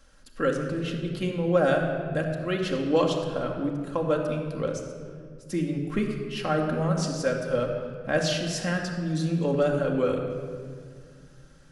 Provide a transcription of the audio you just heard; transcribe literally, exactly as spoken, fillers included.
Presently she became aware that Rachel watched her with covert interest, stealing quick, shy glances at her as she sat musing over her work.